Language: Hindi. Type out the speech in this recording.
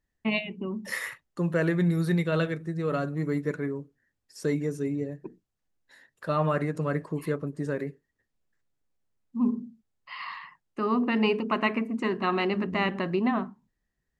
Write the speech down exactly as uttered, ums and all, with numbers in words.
है तो। तुम पहले भी न्यूज ही निकाला करती थी और आज भी वही कर रही हो। सही है, सही है। काम आ रही है तुम्हारी खुफिया पंक्ति सारी। तो फिर नहीं तो पता कैसे चलता, मैंने बताया तभी ना।